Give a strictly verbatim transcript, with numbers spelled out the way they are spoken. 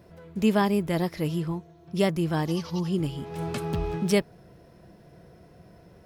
दीवारें दरख रही हों या दीवारें हो ही नहीं। जब